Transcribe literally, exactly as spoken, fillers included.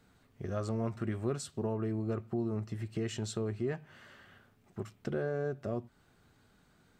He doesn't want to reverse. Probably we gotta pull the notifications over here. Portrait out.